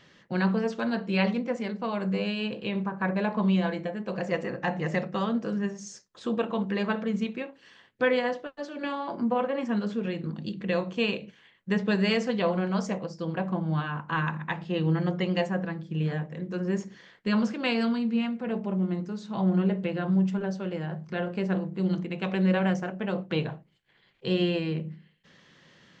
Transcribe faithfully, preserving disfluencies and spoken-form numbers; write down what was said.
Una cosa es cuando a ti alguien te hacía el favor de empacar de la comida, ahorita te toca así hacer, a ti hacer todo, entonces es súper complejo al principio, pero ya después uno va organizando su ritmo y creo que después de eso ya uno no se acostumbra como a, a, a que uno no tenga esa tranquilidad. Entonces, digamos que me ha ido muy bien, pero por momentos a uno le pega mucho la soledad. Claro que es algo que uno tiene que aprender a abrazar, pero pega. Eh,